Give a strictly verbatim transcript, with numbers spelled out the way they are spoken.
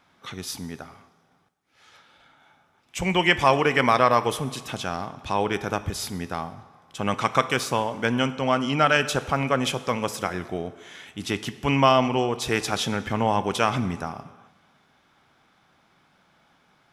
하겠습니다. 총독이 바울에게 말하라고 손짓하자 바울이 대답했습니다. 저는 각하께서 몇 년 동안 이 나라의 재판관이셨던 것을 알고 이제 기쁜 마음으로 제 자신을 변호하고자 합니다.